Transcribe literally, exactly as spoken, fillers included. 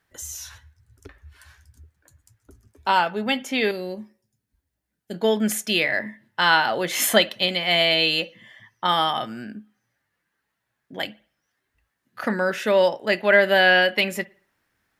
Uh, we went to the Golden Steer, uh, which is like in a um, like commercial. Like, what are the things that